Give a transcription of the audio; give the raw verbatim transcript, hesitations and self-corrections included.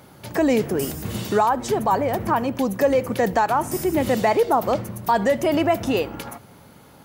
කළ යුතුයි. රාජ්‍ය බලය තනි පුද්ගලයෙකුට දරා සිටින්නට බැරි බව අද ටෙලිවැකියෙන්.